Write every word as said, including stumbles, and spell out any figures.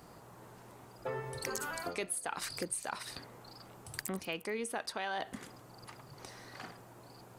Good stuff, good stuff. Okay, go use that toilet.